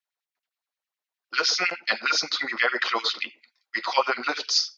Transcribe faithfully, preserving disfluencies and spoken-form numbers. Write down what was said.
Listen and listen to me very closely. We call them lifts.